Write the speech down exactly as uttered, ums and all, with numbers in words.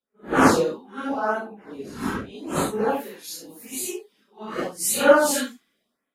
Una vegada complís i no fer-se d'ofici o a condicions